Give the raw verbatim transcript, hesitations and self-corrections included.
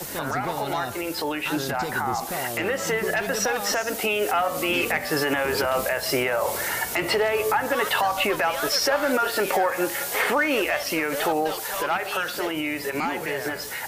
Radical Marketing Solutions dot com, and this is episode seventeen of the X's and O's of S E O. And today I'm going to talk to you about the seven most important free S E O tools that I personally use in my business,